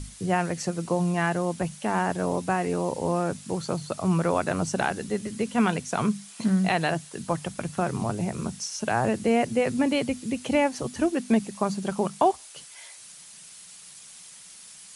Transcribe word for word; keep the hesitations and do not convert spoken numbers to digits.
järnvägsövergångar och bäckar och berg och, och bostadsområden och sådär. Det, det, det kan man liksom, mm. eller att borttappade föremål i hemmet sådär. Det, det, men det, det, det krävs otroligt mycket koncentration och